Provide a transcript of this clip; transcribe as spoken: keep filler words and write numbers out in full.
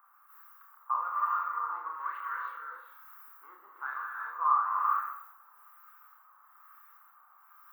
However, unruly or boisterous, he is entitled to survive.